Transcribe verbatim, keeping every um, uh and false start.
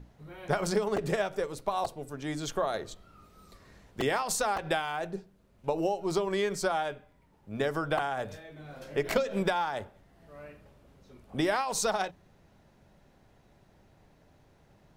Amen. That was the only death that was possible for Jesus Christ. The outside died, but what was on the inside never died. Amen. It couldn't die. Right. The outside